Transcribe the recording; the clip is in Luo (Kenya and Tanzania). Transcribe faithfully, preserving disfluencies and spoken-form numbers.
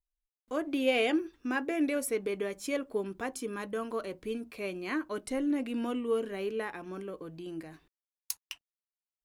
O D M, ma bende osebedo achiel kuom pati madongo e piny Kenya, otelnegi moluor Raila Amolo Odinga.